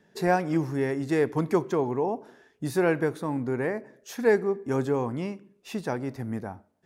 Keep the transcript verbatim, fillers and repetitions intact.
재앙 이후에 이제 본격적으로 이스라엘 백성들의 출애굽 여정이 시작이 됩니다.